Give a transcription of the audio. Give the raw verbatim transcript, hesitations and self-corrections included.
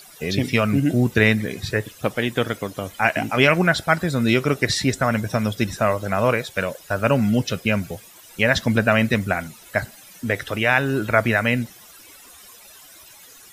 edición sí. cutre. Se, papelitos recortados. A, había algunas partes donde yo creo que sí estaban empezando a utilizar ordenadores, pero tardaron mucho tiempo. Y ahora es completamente en plan vectorial, rápidamente.